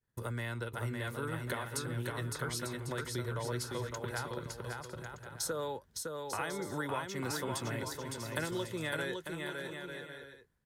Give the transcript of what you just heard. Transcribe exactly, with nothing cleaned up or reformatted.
a man that I never got to meet in person, like we had always hoped would happen. So, so I'm rewatching this film tonight, and I'm looking at it, looking at it.